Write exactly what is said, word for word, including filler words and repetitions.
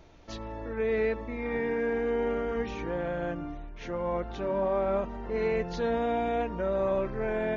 retribution, short toil, eternal rest.